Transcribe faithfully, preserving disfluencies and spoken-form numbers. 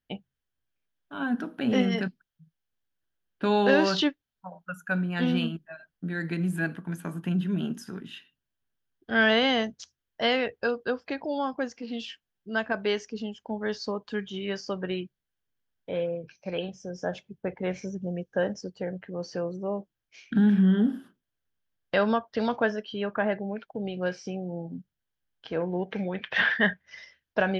Ah, eu tô bem, É, tô, eu tô estive. voltas com a minha Hum, agenda, me organizando para começar os atendimentos hoje. ah, é, é, eu, eu fiquei com uma coisa que a gente na cabeça que a gente conversou outro dia sobre é, crenças, acho que foi crenças limitantes, o termo que você usou. Uhum. É uma, tem uma coisa que eu carrego muito comigo, assim, que eu luto muito pra, pra me